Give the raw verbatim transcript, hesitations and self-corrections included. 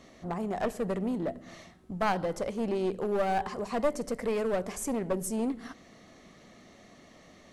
أربعين ألف برميل بعد تأهيل وحدات التكرير وتحسين البنزين